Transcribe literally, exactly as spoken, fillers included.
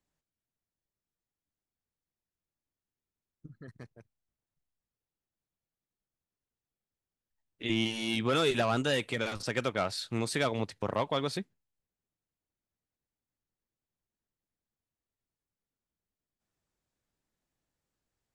Y bueno, ¿y la banda de qué era? O sea, ¿qué tocabas? ¿Música como tipo rock o algo así?